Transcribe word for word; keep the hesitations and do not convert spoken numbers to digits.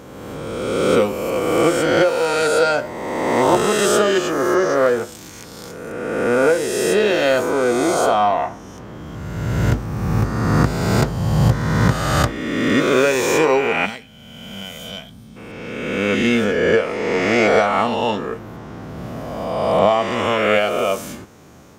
So, I'll put this on this refrigerator. Yeah, for a nice hour. You can let it sit overnight. Even better. I'm hungry. I'll be hungry after a few.